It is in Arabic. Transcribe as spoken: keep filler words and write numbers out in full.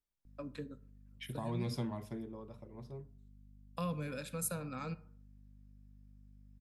او كده. مش متعود فاهمني؟ مثلا مع الفريق اللي هو دخله مثلا. اه، ما يبقاش مثلا عن